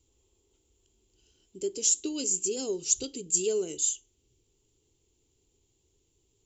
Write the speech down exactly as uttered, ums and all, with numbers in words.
да ты что сделал что ты делаешь